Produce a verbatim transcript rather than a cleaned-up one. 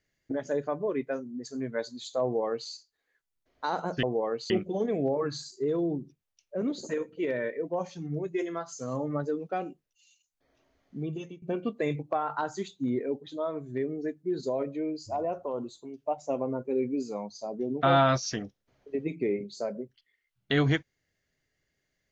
minha série favorita nesse universo de Star Wars. A Star Wars. O Clone Wars, eu, eu não sei o que é. Eu gosto muito de animação, mas eu nunca me dediquei tanto tempo para assistir. Eu costumava ver uns episódios aleatórios, como passava na televisão, sabe? Eu nunca ah, sim. me dediquei, sabe? Eu